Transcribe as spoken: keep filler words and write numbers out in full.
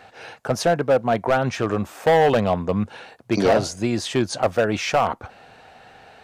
concerned about my grandchildren falling on them because yeah. these chutes are very sharp.